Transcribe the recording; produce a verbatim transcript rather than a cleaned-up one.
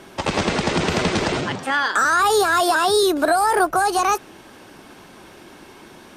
अच्छा आई आई आई ब्रो रुको जरा।